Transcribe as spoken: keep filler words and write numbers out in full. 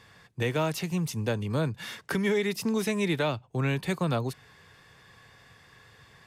내가 책임진다님은 금요일이 친구 생일이라 오늘 퇴근하고